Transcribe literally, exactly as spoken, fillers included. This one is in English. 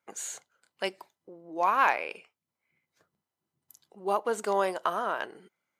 Like, why? What was going on?